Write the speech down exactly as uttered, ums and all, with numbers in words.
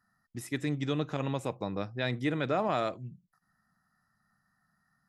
Bisikletin gidonu karnıma saplandı. Yani girmedi ama